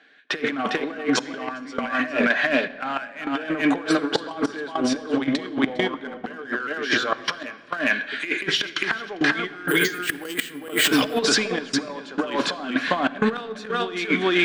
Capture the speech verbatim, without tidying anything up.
taking off the legs, the arms, and the head. Uh, and then, of course, the response is, well, what do we do? We do. We're going to bury her because she's our friend. friend. It's just kind of a weird, weird situation. The whole scene is relatively fun, fun and relatively